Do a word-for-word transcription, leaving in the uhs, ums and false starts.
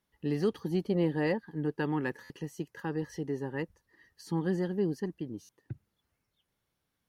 Les autres itinéraires, notamment la très classique traversée des arêtes, sont réservés aux alpinistes.